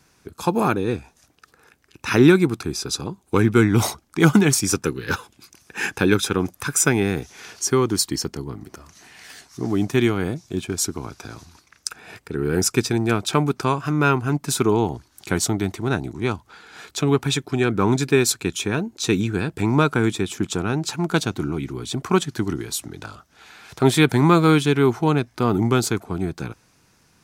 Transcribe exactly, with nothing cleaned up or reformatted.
커버 아래에 달력이 붙어 있어서 월별로 떼어낼 수 있었다고 해요. 달력처럼 탁상에 세워둘 수도 있었다고 합니다. 이거 뭐 인테리어에 일조했을 것 같아요. 그리고 여행 스케치는요, 처음부터 한마음 한뜻으로 결성된 팀은 아니고요. 천구백팔십구 년 명지대에서 개최한 제이 회 백마가요제에 출전한 참가자들로 이루어진 프로젝트 그룹이었습니다. 당시에 백마가요제를 후원했던 음반사의 권유에 따라